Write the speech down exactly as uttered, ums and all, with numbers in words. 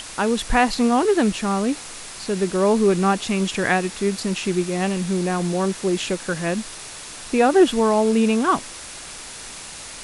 "I was passing on to them, Charlie," said the girl who had not changed her attitude since she began and who now mournfully shook her head. "The others were all leading up."